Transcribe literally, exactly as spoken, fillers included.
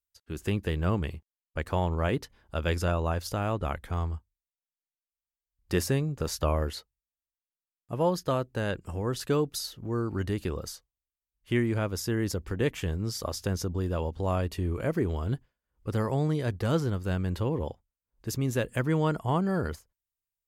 who think they know me by Colin Wright of exile lifestyle dot com. Dissing the stars. I've always thought that horoscopes were ridiculous. Here you have a series of predictions, ostensibly that will apply to everyone, but there are only a dozen of them in total. This means that everyone on Earth